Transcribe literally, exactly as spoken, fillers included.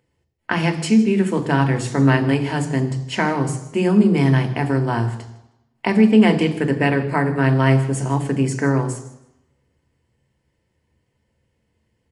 I have two beautiful daughters from my late husband, Charles, the only man I ever loved. Everything I did for the better part of my life was all for these girls.